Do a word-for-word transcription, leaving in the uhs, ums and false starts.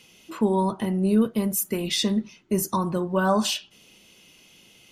Pool and new end station is on the Welsh